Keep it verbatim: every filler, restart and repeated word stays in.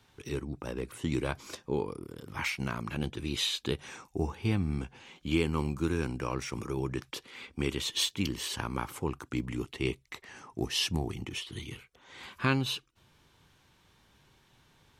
Europaväg fyra, och vars namn han inte visste, och hem genom Gröndalsområdet med dess stillsamma folkbibliotek och småindustrier. Hans